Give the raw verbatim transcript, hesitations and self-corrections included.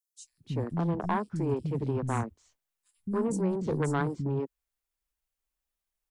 and in all creativity of arts. When it rains, it reminds me of